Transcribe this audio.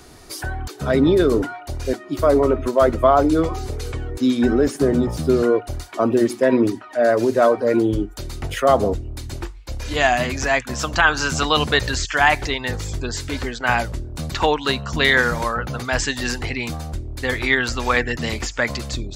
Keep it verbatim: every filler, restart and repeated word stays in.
I knew that if I want to provide value, the listener needs to understand me uh, without any trouble. Yeah, exactly. Sometimes it's a little bit distracting if the speaker's not totally clear or the message isn't hitting their ears the way that they expect it to.